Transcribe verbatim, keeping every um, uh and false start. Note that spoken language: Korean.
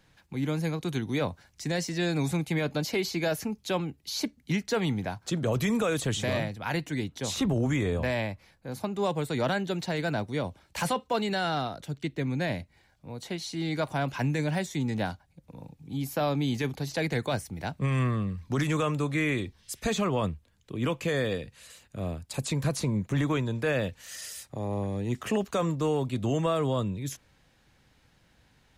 뭐 이런 생각도 들고요. 지난 시즌 우승팀이었던 첼시가 승점 십일 점입니다. 지금 몇 위인가요, 첼시가? 네, 좀 아래쪽에 있죠. 십오 위예요. 네, 선두와 벌써 열한 점 차이가 나고요. 다섯 번이나 졌기 때문에 어, 첼시가 과연 반등을 할 수 있느냐, 어, 이 싸움이 이제부터 시작이 될 것 같습니다. 음, 무리뉴 감독이 스페셜 원 또 이렇게 어, 자칭 타칭 불리고 있는데 어, 이 클롭 감독이 노멀 원.